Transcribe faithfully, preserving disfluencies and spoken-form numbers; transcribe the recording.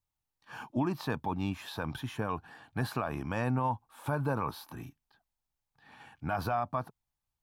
Ulice, po níž jsem přišel, nesla jméno Federal Street. Na západ